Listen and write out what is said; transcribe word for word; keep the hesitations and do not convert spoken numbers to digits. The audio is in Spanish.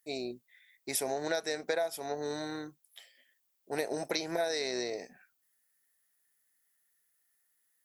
y, y somos una témpera, somos un, un, un prisma de, de,